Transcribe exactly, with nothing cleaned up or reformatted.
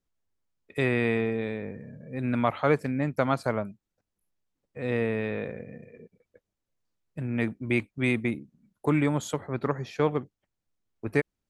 إيه ان مرحلة ان انت مثلا إيه ان بي بي بي كل يوم الصبح بتروح الشغل